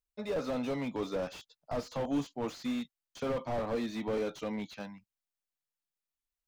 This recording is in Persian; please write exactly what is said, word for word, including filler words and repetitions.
چندی از آنجا می‌گذشت. از طاووس پرسید: چرا پرهای زیبایت را می‌کنی؟